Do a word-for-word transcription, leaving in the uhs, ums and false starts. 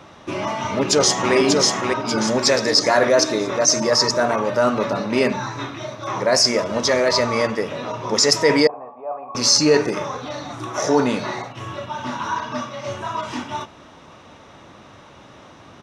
muchos plays y muchas descargas que casi ya se están agotando también. Gracias, muchas gracias mi gente. Pues este viernes, día veintisiete de junio,